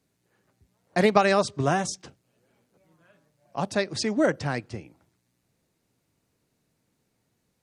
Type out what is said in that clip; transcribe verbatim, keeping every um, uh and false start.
Anybody else blessed? I'll tell you, see, we're a tag team.